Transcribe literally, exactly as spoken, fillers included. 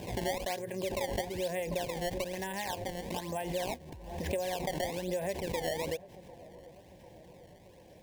तो power button को press करके जो है एक बार ऑन कर लेना है आपका अपना मोबाइल जो है। इसके बाद आपका प्रॉब्लम जो है ठीक हो जाएगा।